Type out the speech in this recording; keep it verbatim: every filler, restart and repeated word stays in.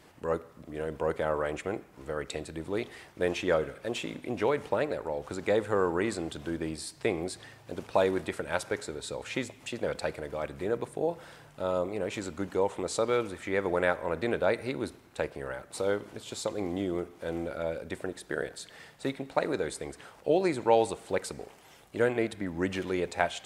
broke, you know, broke our arrangement very tentatively. Then she owed it, and she enjoyed playing that role because it gave her a reason to do these things and to play with different aspects of herself. She's she's never taken a guy to dinner before. Um, you know, she's a good girl from the suburbs. If she ever went out on a dinner date, he was taking her out. So it's just something new and uh, a different experience. So you can play with those things. All these roles are flexible. You don't need to be rigidly attached